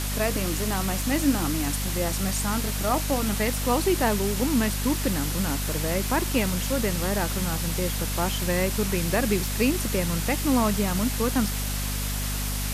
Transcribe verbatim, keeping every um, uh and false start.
Raidījuma zināmais nezināmajā studijā esmu Sandra Kropa, un pēc klausītāju lūguma mēs turpinām runāt par vēja parkiem, un šodien vairāk runāsim tieši par pašu vēja turbīnu darbības principiem un tehnoloģijām, un, protams,